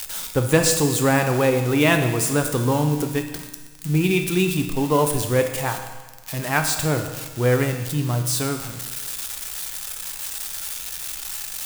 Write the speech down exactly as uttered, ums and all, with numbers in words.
The Vestals ran away, and Leander was left alone with the victim. Immediately he pulled off his red cap and asked her wherein he might serve her.